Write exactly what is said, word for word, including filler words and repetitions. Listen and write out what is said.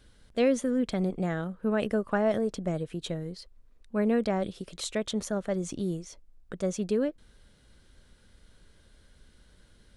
There is the lieutenant now, who might go quietly to bed if he chose, where no doubt he could stretch himself at his ease, but does he do it?